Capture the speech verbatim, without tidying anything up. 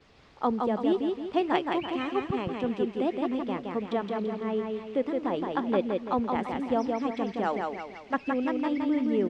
Ông cho biết thấy loại cúc khá hút hàng trong dịp Tết năm hai nghìn không trăm hai mươi hai. Từ tháng bảy âm lịch, ông đã sản giống hai trăm chậu. Mặc dù năm nay mưa nhiều